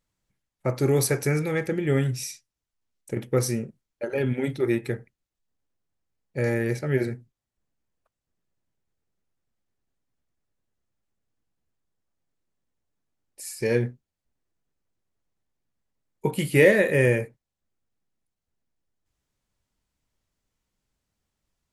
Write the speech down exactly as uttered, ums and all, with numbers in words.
Faturou setecentos e noventa milhões. Então, tipo assim, ela é muito rica. É essa mesmo. Sério. O que que é? É...